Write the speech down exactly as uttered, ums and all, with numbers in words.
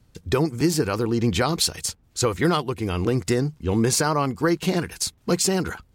don't visit other leading job sites. So if you're not looking on LinkedIn, you'll miss out on great candidates like Sandra.